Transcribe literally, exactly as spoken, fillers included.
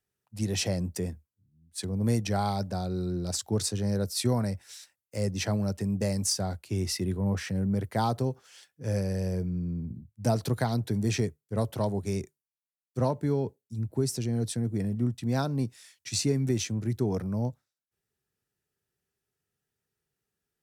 di recente. Secondo me già dalla scorsa generazione è diciamo una tendenza che si riconosce nel mercato. Ehm, d'altro canto invece però trovo che proprio in questa generazione qui, negli ultimi anni, ci sia invece un ritorno